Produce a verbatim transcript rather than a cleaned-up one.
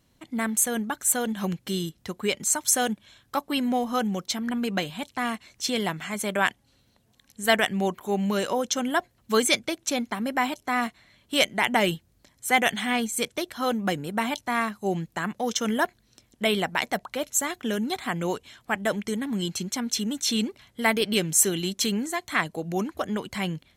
Nam Sơn, Bắc Sơn, Hồng Kỳ thuộc huyện Sóc Sơn có quy mô hơn một trăm năm mươi bảy héc ta, chia làm hai giai đoạn. Giai đoạn một gồm mười ô chôn lấp với diện tích trên tám mươi ba héc ta, hiện đã đầy. Giai đoạn hai diện tích hơn bảy mươi ba héc ta gồm tám ô chôn lấp. Đây là bãi tập kết rác lớn nhất Hà Nội, hoạt động từ năm một nghìn chín trăm chín mươi chín, là địa điểm xử lý chính rác thải của bốn quận nội thành